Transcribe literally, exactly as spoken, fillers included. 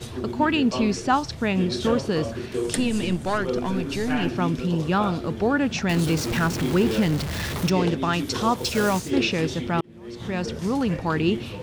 According to South Korean sources, Kim embarked on a journey from Pyongyang aboard a train this past weekend, joined by top-tier officials from North Korea's ruling party